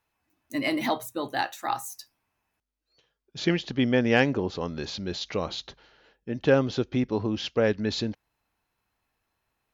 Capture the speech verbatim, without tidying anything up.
and, and helps build that trust. There seems to be many angles on this mistrust in terms of people who spread misinformation.